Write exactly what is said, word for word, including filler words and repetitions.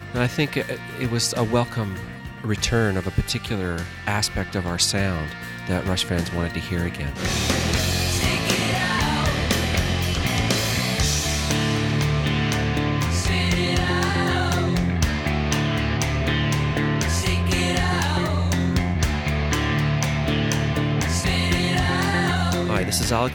And I think it, it was a welcome return of a particular aspect of our sound that Rush fans wanted to hear again. Hi, this is Alec